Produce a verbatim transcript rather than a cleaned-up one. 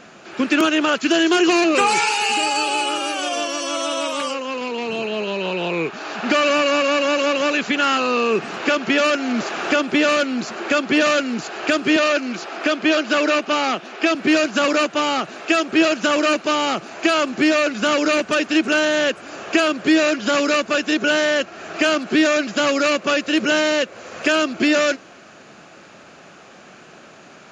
Continua Neymar, xuta Neymar, gol! Gol! Final, campions, campions, campions, campions, campions d'Europa, campions d'Europa, campions d'Europa, campions d'Europa i triplet, campions d'Europa i triplet, campions d'Europa i triplet, campions